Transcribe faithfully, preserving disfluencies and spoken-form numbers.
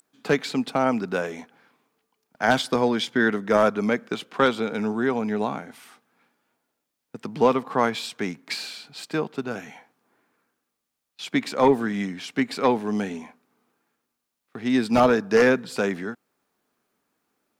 Take some time today. Ask the Holy Spirit of God to make this present and real in your life. That the blood of Christ speaks still today. Speaks over you, speaks over me. For he is not a dead Savior.